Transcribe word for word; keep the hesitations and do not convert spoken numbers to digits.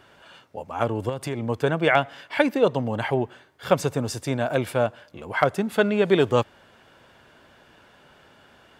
ومعروضات المتنوعة حيث يضم نحو خمسة وستين ألف لوحة فنية بالإضافة